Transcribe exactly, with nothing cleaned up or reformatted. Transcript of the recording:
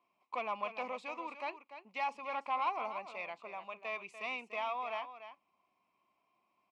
Con la muerte de Rocío Dúrcal, ya se hubiera acabado la ranchera. Con la muerte de Vicente ahora.